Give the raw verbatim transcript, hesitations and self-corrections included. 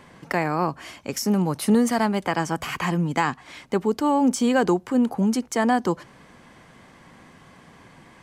그러니까요. 액수는 뭐 주는 사람에 따라서 다 다릅니다. 근데 보통 지위가 높은 공직자나 또